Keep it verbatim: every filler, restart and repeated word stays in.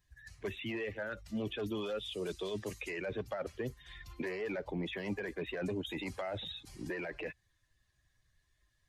pues sí deja muchas dudas, sobre todo porque él hace parte de la Comisión Intereclesial de Justicia y Paz, de la que